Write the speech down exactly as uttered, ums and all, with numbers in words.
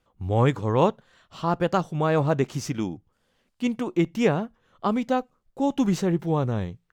মই ঘৰত সাপ এটা সোমাই অহা দেখিছিলোঁ কিন্তু এতিয়া আমি তাক ক'তো বিচাৰি পোৱা নাই।